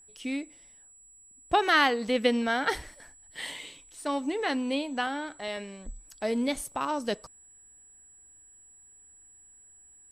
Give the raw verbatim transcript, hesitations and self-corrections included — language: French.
vécu pas mal d'événements qui sont venus m'amener dans euh, un espace de